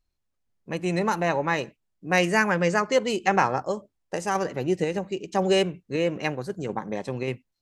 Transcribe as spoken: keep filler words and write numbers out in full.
Mày tìm thấy bạn bè của mày, mày ra ngoài mày giao tiếp đi. Em bảo là ơ tại sao lại phải như thế, trong khi trong game game em có rất nhiều bạn bè trong game.